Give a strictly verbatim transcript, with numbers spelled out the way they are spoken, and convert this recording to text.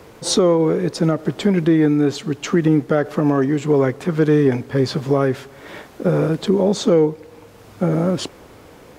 So it's an opportunity in this retreating back from our usual activity and pace of life uh, to also uh,